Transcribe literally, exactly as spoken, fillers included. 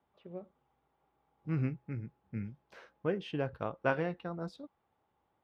tu vois. Mhm, mhm, mhm. Oui, je suis d'accord. La réincarnation?